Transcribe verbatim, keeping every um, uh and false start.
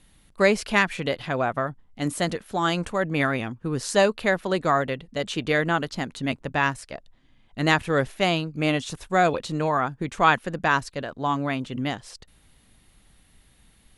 Grace captured it, however, and sent it flying toward Miriam, who was so carefully guarded that she dared not attempt to make the basket, and after a feint managed to throw it to Nora, who tried for the basket at long range and missed.